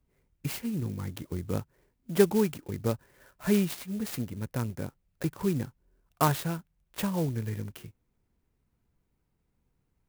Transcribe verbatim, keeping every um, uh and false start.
ꯏꯁꯩ-ꯅꯣꯡꯃꯥꯏꯒꯤ ꯑꯣꯏꯕ, ꯖꯒꯣꯏꯒꯤ ꯑꯣꯏꯕ ꯍꯩꯁꯤꯡꯕꯁꯤꯡꯒꯤ ꯃꯇꯥꯡꯗ ꯑꯩꯈꯣꯏꯅ ꯑꯥꯁꯥ ꯆꯥꯎꯅ ꯂꯩꯔꯝꯈꯤ꯫